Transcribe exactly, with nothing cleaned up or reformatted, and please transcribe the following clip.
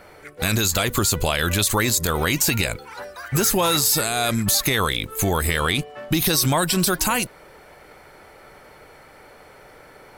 and his diaper supplier just raised their rates again. This was, um, scary for Harry because margins are tight.